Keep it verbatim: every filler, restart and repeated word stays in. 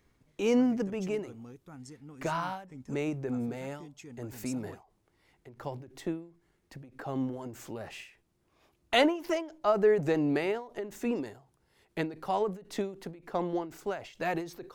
In the beginning, God made them male and female and called the two to become one flesh. Anything other than male and female and the call of the two to become one flesh, that is the